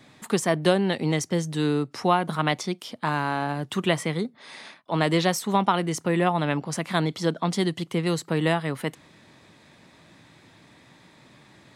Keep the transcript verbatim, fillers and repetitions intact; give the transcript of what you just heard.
Je trouve que ça donne une espèce de poids dramatique à toute la série. On a déjà souvent parlé des spoilers, on a même consacré un épisode entier de Pic T V aux spoilers et au fait